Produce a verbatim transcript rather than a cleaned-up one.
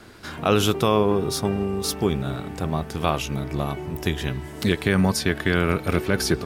ale że to są spójne tematy ważne dla tych ziem. Jakie emocje, jakie refleksje to